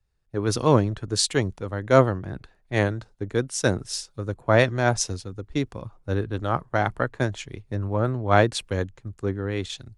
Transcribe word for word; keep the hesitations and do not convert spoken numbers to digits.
It was owing to the strength of our government and the good sense of the quiet masses of the people that it did not wrap our country in one widespread conflagration.